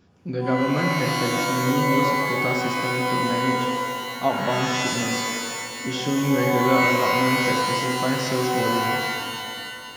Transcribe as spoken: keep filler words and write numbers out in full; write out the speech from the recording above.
The government has traditionally used a quota system to manage outbound shipments, issuing regular allotments that specify sales volumes.